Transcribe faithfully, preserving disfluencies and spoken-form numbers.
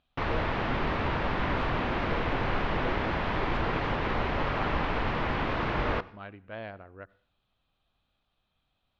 Mighty bad, I reckon.